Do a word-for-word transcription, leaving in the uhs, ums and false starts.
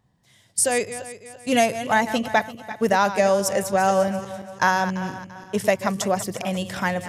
So, you know, when I think back with our girls as well, and um, if they come to us with any kind of